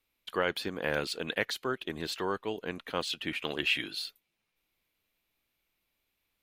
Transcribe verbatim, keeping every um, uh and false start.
describes him as "an expert in historical and constitutional issues".